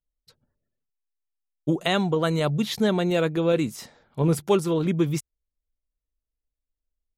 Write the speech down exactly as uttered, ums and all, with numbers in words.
У М была необычная манера говорить. Он использовал либо вести